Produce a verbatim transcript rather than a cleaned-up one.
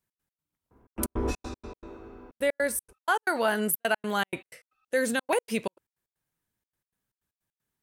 there's other ones that I'm like, there's no way people